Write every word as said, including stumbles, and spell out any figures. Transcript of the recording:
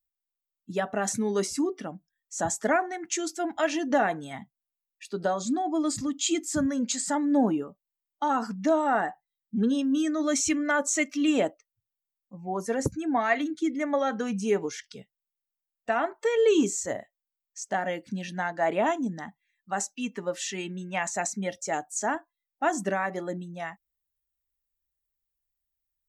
Я проснулась утром со странным чувством ожидания, что должно было случиться нынче со мною. Ах, да, мне минуло семнадцать лет. Возраст немаленький для молодой девушки. Танта Лисе, старая княжна Горянина, воспитывавшая меня со смерти отца, поздравила меня.